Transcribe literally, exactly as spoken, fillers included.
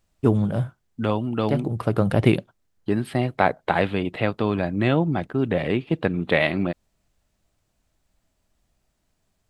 chung nữa, Đúng chắc đúng, cũng phải cần cải thiện. chính xác. Tại tại vì theo tôi là nếu mà cứ để cái tình trạng mà